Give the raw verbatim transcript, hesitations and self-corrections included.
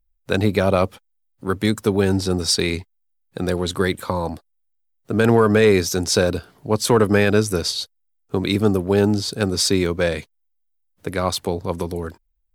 Then he got up, rebuked the winds and the sea, and there was great calm. The men were amazed and said, "What sort of man is this, whom even the winds and the sea obey?" The Gospel of the Lord.